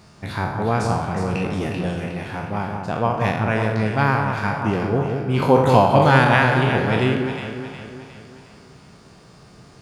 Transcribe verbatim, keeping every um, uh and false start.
นะครับเพราะว่าสอนโดยละเอียดเลยนะครับว่าจะวางแผนอะไรยังไงบ้างนะครับเดี๋ยวมีคนขอเข้ามานะที่ผมไม่ได้